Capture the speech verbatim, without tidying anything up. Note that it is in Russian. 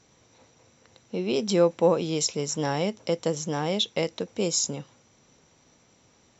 видео по если знает это знаешь эту песню